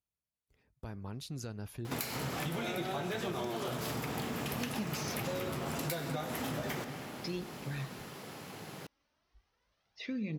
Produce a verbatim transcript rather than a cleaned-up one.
Bei manchen seiner Filme... Deep breath. Through your